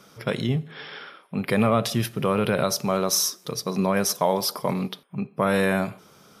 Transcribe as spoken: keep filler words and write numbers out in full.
K I. Und generativ bedeutet ja erstmal, dass, dass was Neues rauskommt. Und bei